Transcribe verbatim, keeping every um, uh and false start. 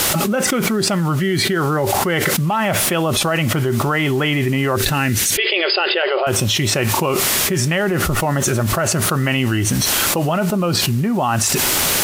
Let's go through some reviews here real quick. Maya Phillips, writing for the Gray Lady, the New York Times. Speaking of Santiago Hudson, she said, quote, his narrative performance is impressive for many reasons, but one of the most nuanced